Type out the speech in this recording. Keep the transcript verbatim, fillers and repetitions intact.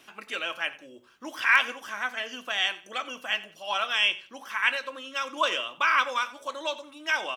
มันเกี่ยวอะไรกับแฟนกูลูกค้าคือลูกค้าแฟนคือแฟนกูรับมือแฟนกูพอแล้วไงลูกค้าเนี่ยต้องมีงี่เง่าด้วยเหรอบ้าปะวะทุกคนทั้งโลกต้องงี่เง่าเหรอ